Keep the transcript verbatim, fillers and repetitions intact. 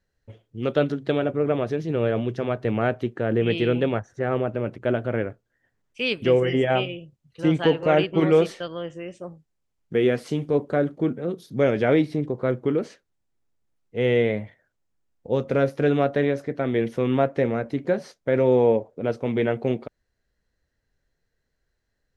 No tanto el tema de la programación, sino era mucha matemática, le metieron Sí, demasiada matemática a la carrera. sí, Yo pues es veía que los cinco algoritmos y cálculos, todo es eso. veía cinco cálculos, bueno, ya vi cinco cálculos, eh, otras tres materias que también son matemáticas, pero las combinan con